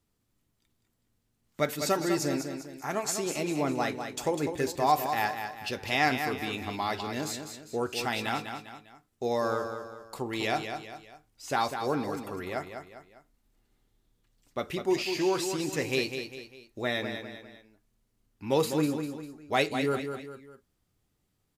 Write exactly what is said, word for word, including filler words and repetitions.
But for some reason, I don't see anyone like totally pissed off at Japan for being homogenous, or China, or Korea, South or North Korea. But people sure seem to hate when mostly white Europe,